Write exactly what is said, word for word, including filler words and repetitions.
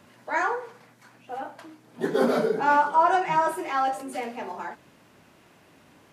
Brown. Shut up. uh, Autumn, Allison, Alex, and Sam Camelhar.